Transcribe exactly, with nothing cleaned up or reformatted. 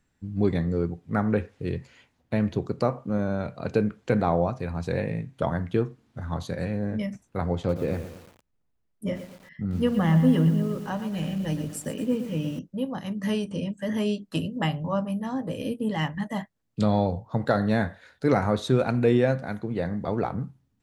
mười ngàn người một năm đi, thì em thuộc cái top ờ, ở trên trên đầu á, thì họ sẽ chọn em trước và họ sẽ Dạ. làm hồ sơ cho em. Dạ. Ừ. Nhưng mà ví dụ như ở bên này em là dược sĩ đi, thì nếu mà em thi thì em phải thi chuyển bằng qua bên đó để đi làm hết ta? No, không cần nha. Tức là hồi xưa anh đi á, anh cũng dạng bảo lãnh.